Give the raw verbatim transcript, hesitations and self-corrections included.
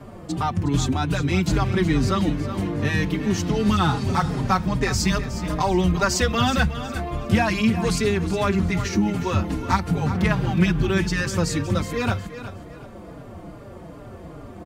aproximadamente, da previsão é, que costuma estar acontecendo ao longo da semana. E aí você pode ter chuva a qualquer momento durante esta segunda-feira.